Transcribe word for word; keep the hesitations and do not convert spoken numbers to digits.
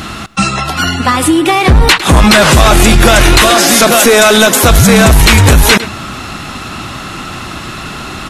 बाजीगर हम मैं बाजीगर सबसे अलग सबसे असली